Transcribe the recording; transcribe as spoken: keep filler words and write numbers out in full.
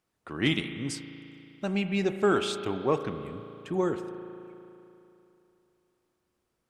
Greetings. Let me be the first to welcome you to Earth.